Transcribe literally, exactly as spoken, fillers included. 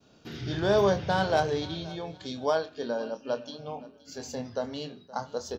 Y luego están las de iridium, que igual que la de la platino, sesenta mil hasta